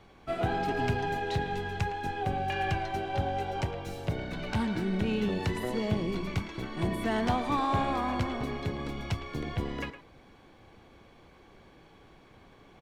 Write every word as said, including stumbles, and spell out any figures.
to eat. Underneath the stage and Saint Laurent.